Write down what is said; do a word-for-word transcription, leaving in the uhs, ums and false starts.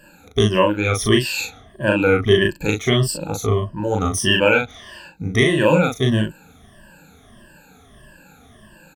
bidrag via Swish eller blivit patrons, alltså månadsgivare. Det gör att vi nu